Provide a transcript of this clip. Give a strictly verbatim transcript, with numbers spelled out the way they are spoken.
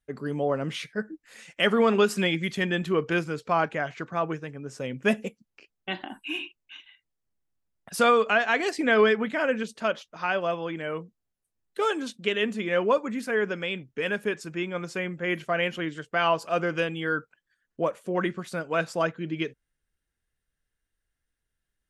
agree more. And I'm sure everyone listening, if you tuned into a business podcast, you're probably thinking the same thing. So I, I guess, you know, we kind of just touched high level, you know, go ahead and just get into, you know, what would you say are the main benefits of being on the same page financially as your spouse, other than you're, what, forty percent less likely to get